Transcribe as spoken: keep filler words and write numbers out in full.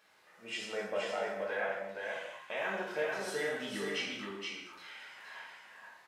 which is made by I M D, and it has the same video chip.